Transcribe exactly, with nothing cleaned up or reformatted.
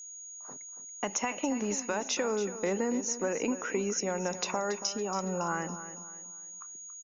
Attacking these virtual villains will increase your notoriety online.